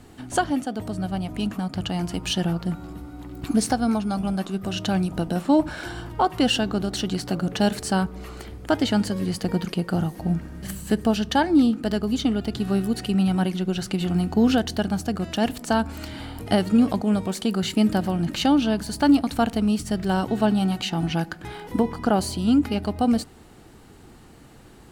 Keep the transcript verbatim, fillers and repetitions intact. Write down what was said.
Zachęca do poznawania piękna otaczającej przyrody. Wystawę można oglądać w wypożyczalni P B W od pierwszego do trzydziestego czerwca dwa tysiące dwudziestego drugiego roku. W wypożyczalni Pedagogicznej Biblioteki Wojewódzkiej im. Marii Grzegorzewskiej w Zielonej Górze czternastego czerwca w dniu ogólnopolskiego Święta Wolnych Książek zostanie otwarte miejsce dla uwalniania książek. Book Crossing jako pomysł